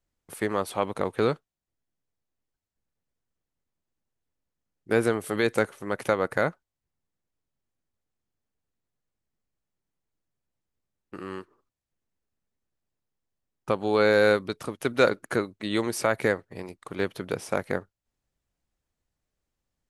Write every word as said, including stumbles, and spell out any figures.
في مع اصحابك او كده؟ لازم في بيتك في مكتبك، ها؟ مم. طب وبتبدأ يوم الساعة كام؟ يعني الكلية بتبدأ الساعة كام؟